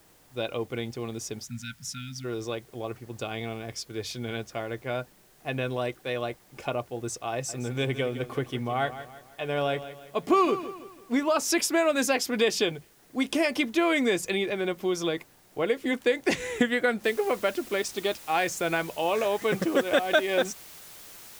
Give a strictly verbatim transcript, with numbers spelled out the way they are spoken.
that opening to one of the Simpsons episodes where there's like a lot of people dying on an expedition in Antarctica, and then like they like cut up all this ice, and then they go in the Quickie Mart, and they're like, Apu, we lost six men on this expedition. We can't keep doing this. And he, and then Apu's like, well, if you think if you can think of a better place to get ice, then I'm all open to the ideas.